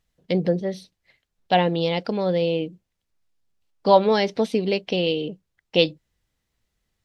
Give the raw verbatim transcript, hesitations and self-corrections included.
Entonces, para mí era como de, ¿cómo es posible que, que